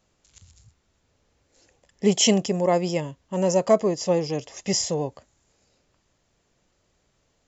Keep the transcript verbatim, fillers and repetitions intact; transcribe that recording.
личинки муравья она закапывает свою жертву в песок